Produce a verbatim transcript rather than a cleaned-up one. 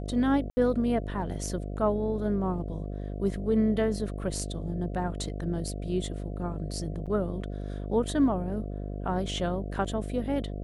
Tonight build me a palace of gold and marble, with windows of crystal, and about it the most beautiful gardens in the world, or tomorrow I shall cut off your head.